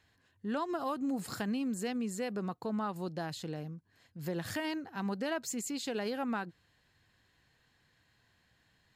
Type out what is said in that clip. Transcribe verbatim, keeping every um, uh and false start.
לא מאוד מובחנים זה מזה במקום העבודה שלהם, ולכן המודל הבסיסי של העיר המעגלית